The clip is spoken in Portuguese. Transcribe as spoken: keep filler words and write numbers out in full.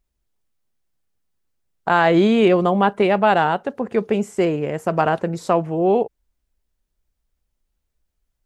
Aí eu não matei a barata, porque eu pensei, essa barata me salvou.